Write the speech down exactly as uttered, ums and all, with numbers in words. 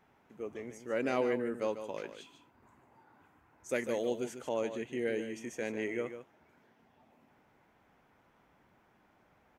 buildings. Right now we're in Revelle College. It's like the oldest college here at U C San Diego.